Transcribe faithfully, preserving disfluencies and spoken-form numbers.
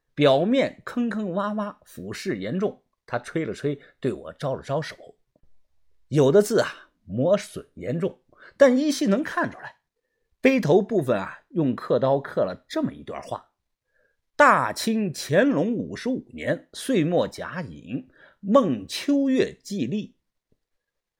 表面坑坑洼洼，腐蚀严重。他吹了吹，对我招了招手。有的字啊磨损严重，但依稀能看出来。碑头部分啊用刻刀刻了这么一段话：大清乾隆五十五年岁末甲寅，孟秋月祭历。